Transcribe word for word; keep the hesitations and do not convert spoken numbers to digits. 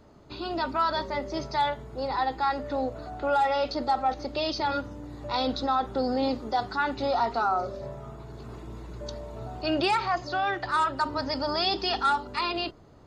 The brothers and sisters in Arakan to tolerate the persecutions and not to leave the country at all. India has ruled out the possibility of any